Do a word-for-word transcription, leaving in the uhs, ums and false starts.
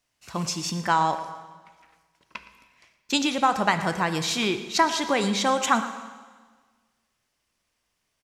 同期新高。经济日报头版头条也是上市柜营收创